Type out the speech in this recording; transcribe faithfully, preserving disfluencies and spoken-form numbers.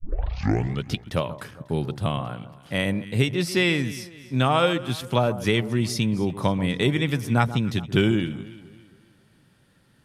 on the TikTok all the time. And he just says, no, just floods every single comment, even if it's nothing to do